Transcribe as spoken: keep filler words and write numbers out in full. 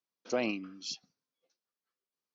strange